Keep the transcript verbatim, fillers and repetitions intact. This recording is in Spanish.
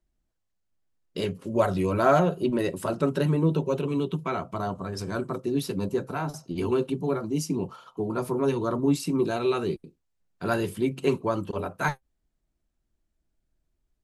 Eh, Guardiola, y me faltan tres minutos, cuatro minutos para, para, para que se acabe el partido y se mete atrás. Y es un equipo grandísimo, con una forma de jugar muy similar a la de, a la de Flick en cuanto al ataque.